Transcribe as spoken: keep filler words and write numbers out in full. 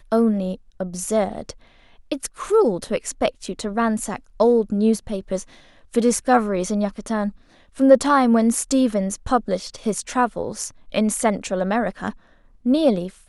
only absurd. It's cruel to expect you to ransack old newspapers for discoveries in Yucatan from the time when Stevens published his travels in Central America, nearly